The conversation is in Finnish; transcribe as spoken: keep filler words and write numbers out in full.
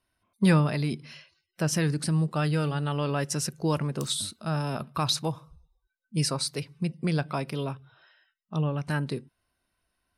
Joo, eli tämän selvityksen mukaan joillain aloilla itse asiassa kuormitus ää, kasvoi isosti. Millä kaikilla aloilla tämän tyyppi?